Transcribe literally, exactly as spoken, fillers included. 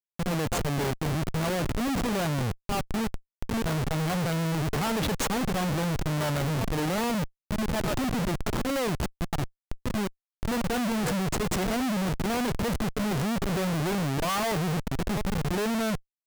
letztendlich genauer kennenzulernen. Dann kann man dann musikalische Zeitwandlung voneinander lernen. Und da bestimmte Details. Und dann ging es in die C C M, die moderne technische Musik, und dann sehen, wow, diese Probleme